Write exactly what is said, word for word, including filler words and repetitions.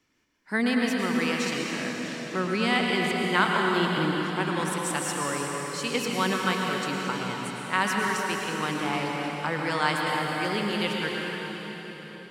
Her name is Maria Schenker. Maria is not only an incredible success story, she is one of my coaching clients. As we were speaking one day, I realized that I really needed her